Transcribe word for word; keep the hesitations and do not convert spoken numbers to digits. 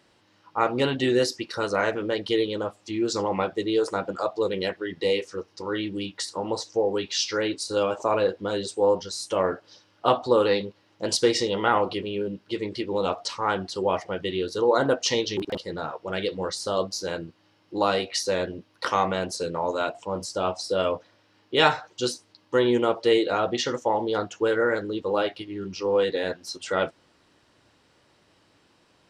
I'm going to do this because I haven't been getting enough views on all my videos, and I've been uploading every day for three weeks, almost four weeks straight, so I thought I might as well just start uploading and spacing them out, giving you giving people enough time to watch my videos. It'll end up changing when, uh, when I get more subs and likes and comments and all that fun stuff. So yeah, just bring you an update. Uh, be sure to follow me on Twitter and leave a like if you enjoyed, and subscribe.